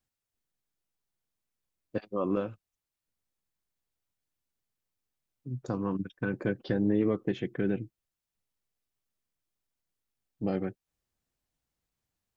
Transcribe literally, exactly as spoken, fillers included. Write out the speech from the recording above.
Eyvallah. Tamamdır kanka. Kendine iyi bak. Teşekkür ederim. Bay bay.